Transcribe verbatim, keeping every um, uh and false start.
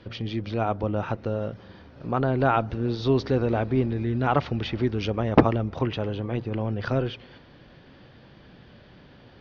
باش نجيب لاعب ولا حتى معناها لاعب زوز ثلاثة لاعبين اللي نعرفهم باش يفيدوا الجمعية، بحال ما بدخلش على جمعيتي ولا واني خارج.